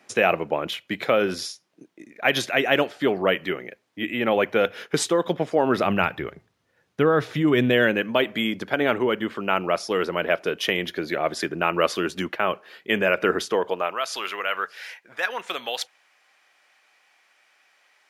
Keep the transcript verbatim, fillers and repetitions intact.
stay out of a bunch because I just I, I don't feel right doing it. You, you know, like the historical performers, I'm not doing. There are a few in there, and it might be, depending on who I do for non-wrestlers, I might have to change because you know, obviously the non-wrestlers do count in that if they're historical non-wrestlers or whatever. That one, for the most